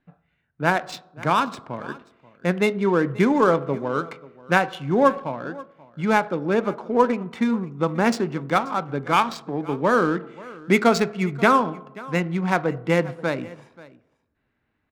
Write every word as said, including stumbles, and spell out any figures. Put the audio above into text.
That's God's part. And then you are a doer of the work. That's your part. You have to live according to the message of God, the gospel, the word. Because if you don't, then you have a dead faith.